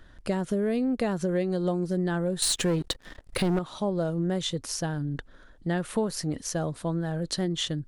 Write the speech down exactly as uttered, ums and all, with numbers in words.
Gathering, gathering along the narrow street came a hollow, measured sound, now forcing itself on their attention.